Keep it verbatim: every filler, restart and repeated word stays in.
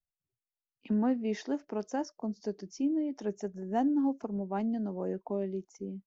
І ми ввійшли в процес конституційного тридцятиденного формування нової коаліції.